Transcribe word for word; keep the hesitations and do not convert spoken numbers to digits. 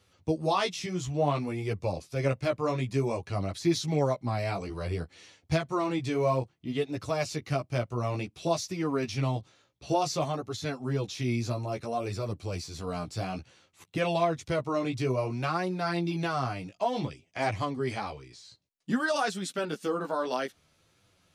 But why choose one when you get both? They got a pepperoni duo coming up. See, this is more up my alley right here. Pepperoni duo, you're getting the classic cut pepperoni, plus the original, plus one hundred percent real cheese, unlike a lot of these other places around town. Get a large pepperoni duo, nine ninety-nine, only at Hungry Howie's. You realize we spend a third of our life